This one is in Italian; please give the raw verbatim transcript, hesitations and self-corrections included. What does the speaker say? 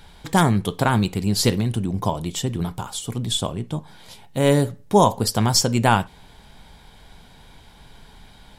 Soltanto tramite l'inserimento di un codice, di una password di solito, eh, può questa massa di dati